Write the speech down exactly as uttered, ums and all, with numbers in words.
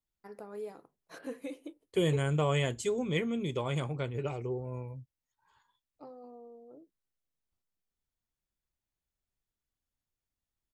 男导演了。对，男导演几乎没什么女导演，我感觉大陆。嗯，